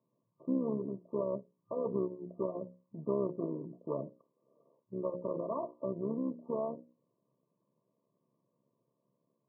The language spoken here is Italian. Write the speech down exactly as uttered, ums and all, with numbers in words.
chiunque, ovunque, dovunque. Lo troverò ovunque.